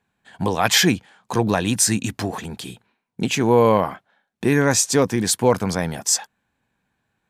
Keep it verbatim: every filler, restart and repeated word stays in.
Младший — круглолицый и пухленький. Ничего, перерастет или спортом займется.